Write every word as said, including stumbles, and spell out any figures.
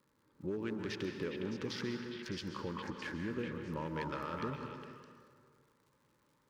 Worin besteht der Unterschied zwischen Konfitüre und Marmelade?